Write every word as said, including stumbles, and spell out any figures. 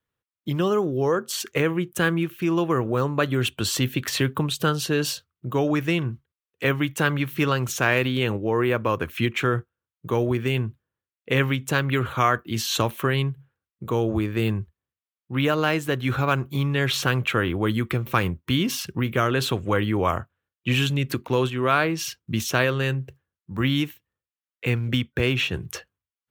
In other words, every time you feel overwhelmed by your specific circumstances, go within. Every time you feel anxiety and worry about the future, go within. Every time your heart is suffering, go within. Realize that you have an inner sanctuary where you can find peace regardless of where you are. You just need to close your eyes, be silent, breathe, and be patient.